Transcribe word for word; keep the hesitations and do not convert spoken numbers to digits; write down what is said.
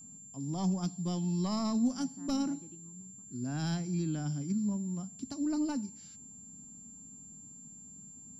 Allahu Akbar, Allahu Akbar. La ilaha illallah. Kita ulang lagi.